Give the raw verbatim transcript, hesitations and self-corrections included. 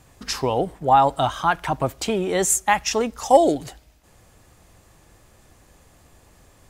Neutral, while a hot cup of tea is actually cold.